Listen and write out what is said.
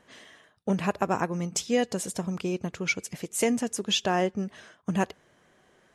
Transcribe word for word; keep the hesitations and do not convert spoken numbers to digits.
und hat aber argumentiert, dass es darum geht, Naturschutz effizienter zu gestalten und hat